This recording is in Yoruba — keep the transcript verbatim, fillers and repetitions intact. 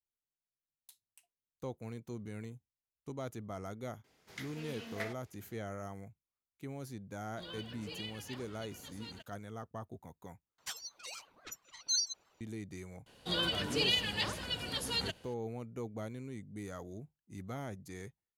Tọkùnrin tobìnrin tó bá ti bàlágà ló ní ẹ̀tọ́ láti fẹ́ ara wọn kí wọ́n sì dá ẹbí tiwọn sílẹ̀ láìsí ìkánilápákò kankan orílẹ̀-èdè wọn. Ẹ̀tọ́ wọn dọ́gba nínú ìgbéyàwó, ìbáà jẹ́